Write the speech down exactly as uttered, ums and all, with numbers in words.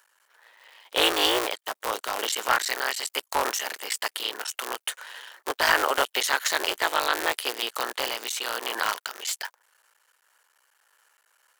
Ei niin, että poika olisi varsinaisesti konsertista kiinnostunut, mutta hän odotti Saksan Itävallan mäkiviikon televisioinnin alkamista.